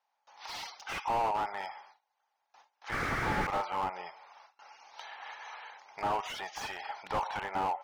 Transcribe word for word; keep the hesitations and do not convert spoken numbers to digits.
školovani, obrazovani naučnici, doktori nauka.